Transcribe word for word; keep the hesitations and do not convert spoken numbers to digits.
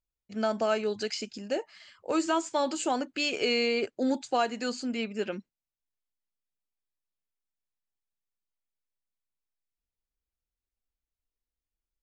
daha iyi olacak şekilde. O yüzden sınavda şu anlık bir e, umut vaat ediyorsun diyebilirim.